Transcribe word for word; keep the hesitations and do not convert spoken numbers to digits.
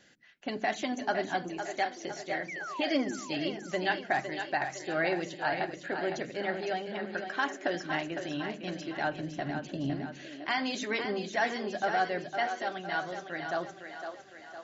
Confessions of an Ugly Stepsister, Hidden Steve, the Nutcracker's backstory, which I had the privilege of interviewing him for Costco's magazine in two thousand seventeen, and he's written dozens of other best-selling novels for adults.